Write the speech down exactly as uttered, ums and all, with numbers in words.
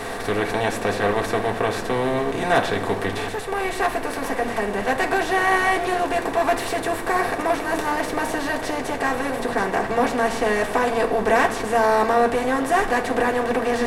których nie stać albo chcą po prostu inaczej kupić. Przecież moje szafy to są second handy, dlatego że nie lubię kupować w sieciówkach. Można znaleźć masę rzeczy ciekawych w Ciuchlandach. Można się fajnie ubrać za małe pieniądze, dać ubraniom drugie życie.